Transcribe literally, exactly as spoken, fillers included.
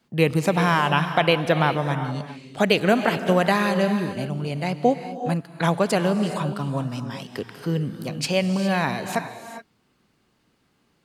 เดือนพฤษภานะประเด็นจะมาประมาณนี้พอเด็กเริ่มปรับตัวได้เริ่มอยู่ในโรงเรียนได้ปุ๊บมันเราก็จะเริ่มมีความกังวลใหม่ๆเกิดขึ้นอย่างเช่นเมื่อสัก